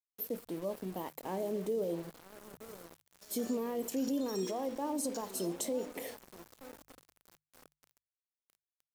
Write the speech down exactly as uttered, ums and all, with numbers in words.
fifty, welcome back. I am doing Super Mario three D Land Dry Bowser Battle. Take